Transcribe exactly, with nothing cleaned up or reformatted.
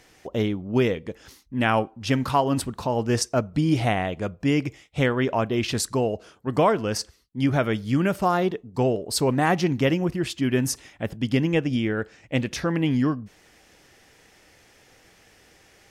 a wig. Now, Jim Collins would call this a B HAG, a big, hairy, audacious goal. Regardless, you have a unified goal. So imagine getting with your students at the beginning of the year and determining your